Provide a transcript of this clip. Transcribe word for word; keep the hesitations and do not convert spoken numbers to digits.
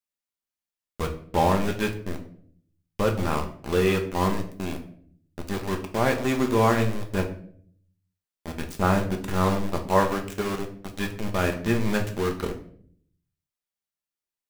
But far in the distance, Budmouth lay upon the sea, as it were quietly regarding his vessel. And beside the town, the harbor showed its position by a dim meshwork of